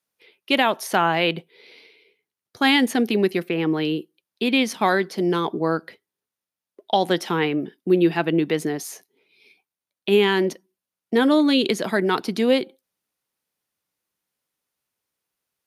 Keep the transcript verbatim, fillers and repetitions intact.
Get outside, plan something with your family. It is hard to not work all the time when you have a new business. And not only is it hard not to do it,